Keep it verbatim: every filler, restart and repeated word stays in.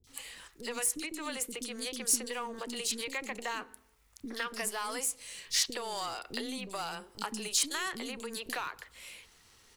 воспитывались таким неким синдромом отличника, когда нам казалось, что либо отлично, либо никак.